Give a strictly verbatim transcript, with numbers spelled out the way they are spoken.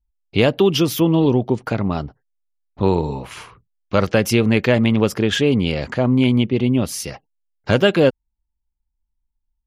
Я тут же сунул руку в карман. Уф, портативный камень воскрешения ко мне не перенесся. А так и